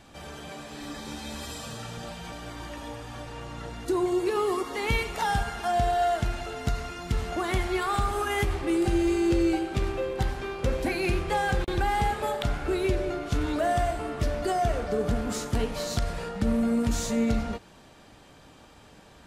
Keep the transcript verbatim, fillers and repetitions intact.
Do you think of her when you're with me? Repeat the memories you made together. Whose face do you see?